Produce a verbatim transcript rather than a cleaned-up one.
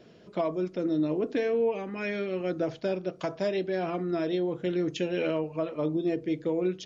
کابل ته ننوتی و، اما هغه دفتر د قطر بیا هم نارې وهلې او غږونه یې پې کول